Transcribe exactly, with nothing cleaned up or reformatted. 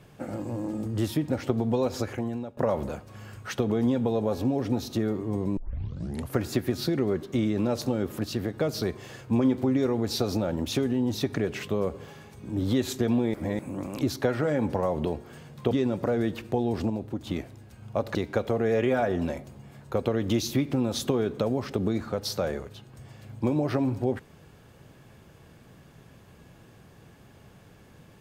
Действительно, чтобы была сохранена правда, чтобы не было возможности фальсифицировать и на основе фальсификации манипулировать сознанием. Сегодня не секрет, что если мы искажаем правду, то людей направить по ложному пути, которые реальны, которые действительно стоят того, чтобы их отстаивать. Мы можем, в общем,